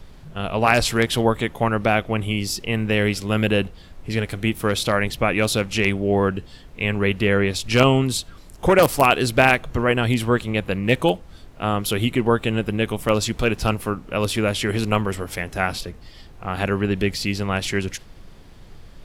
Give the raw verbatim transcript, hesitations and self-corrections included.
Uh, Elias Ricks will work at cornerback when he's in there. He's limited. He's going to compete for a starting spot. You also have Jay Ward and Ray Darius Jones. Cordell Flott is back, but right now he's working at the nickel. Um, so he could work in at the nickel for L S U. Played a ton for L S U last year. His numbers were fantastic. Uh, had a really big season last year as a